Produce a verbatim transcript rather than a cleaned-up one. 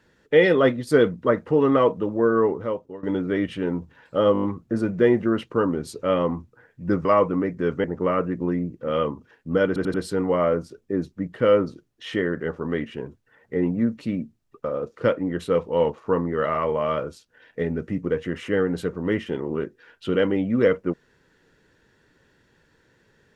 And like you said, like pulling out the World Health Organization um, is a dangerous premise. Um, they're allowed to make the event ecologically, um, medicine-wise, is because shared information. And you keep uh, cutting yourself off from your allies and the people that you're sharing this information with. So that means you have to